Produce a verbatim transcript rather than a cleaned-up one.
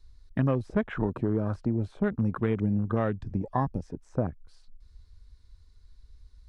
Emma's sexual curiosity was certainly greater in regard to the opposite sex.